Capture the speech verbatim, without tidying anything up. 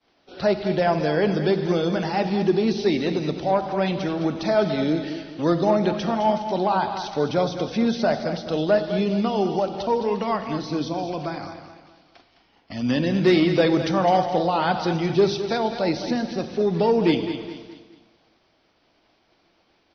take you down there in the big room and have you to be seated, and the park ranger would tell you, we're going to turn off the lights for just a few seconds to let you know what total darkness is all about. And then indeed they would turn off the lights, and you just felt a sense of foreboding.